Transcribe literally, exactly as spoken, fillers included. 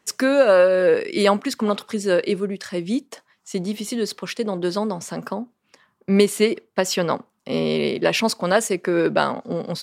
Parce que, euh, et en plus, comme l'entreprise évolue très vite, c'est difficile de se projeter dans deux ans, dans cinq ans, mais c'est passionnant. Et la chance qu'on a, c'est que ben, on,